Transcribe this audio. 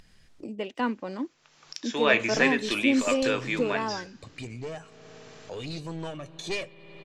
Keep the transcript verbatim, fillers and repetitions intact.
del campo, ¿no? Y So que I los decided to ferrovi leave after a siempre few months. lloraban.